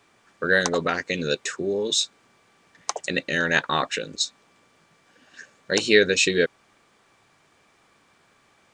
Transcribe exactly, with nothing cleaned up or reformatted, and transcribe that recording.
we're going to go back into the tools and internet options. Right here, there should be a